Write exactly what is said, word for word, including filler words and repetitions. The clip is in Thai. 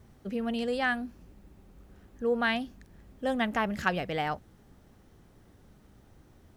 หนูพิมพ์วันนี้หรือยังรู้ไหมเรื่องนั้นกลายเป็นข่าวใหญ่ไปแล้ว